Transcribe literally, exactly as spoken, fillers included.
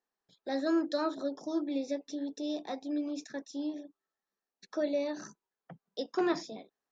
La zone dense regroupe les activités administratives, scolaires et commerciales.